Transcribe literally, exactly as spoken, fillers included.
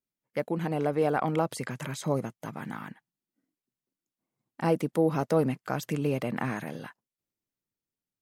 ja kun hänellä vielä on lapsikatras hoivattavanaan. Äiti puuhaa toimekkaasti lieden äärellä.